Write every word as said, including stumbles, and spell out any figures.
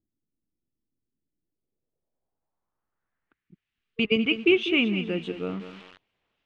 Bilindik bir şey miydi acaba?